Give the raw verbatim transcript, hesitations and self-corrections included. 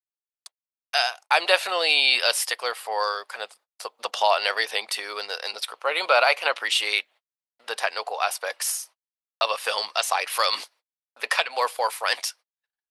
uh, I'm definitely a stickler for kind of the, the plot and everything too, and the and the script writing. But I can appreciate the technical aspects of a film aside from the kind of more forefront